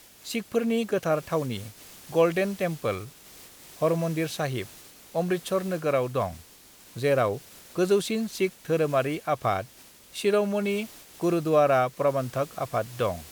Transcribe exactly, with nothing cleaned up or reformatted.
सिखफोरनि गोथार थावनि golden temple, Harmandir Sahib, Amritsar नोगोराव दं, जेराव गोजौसिन सिख धोरोमारि आफाद शिर'मणि गुरुद्वारा प्रबन्धक आफाद दं।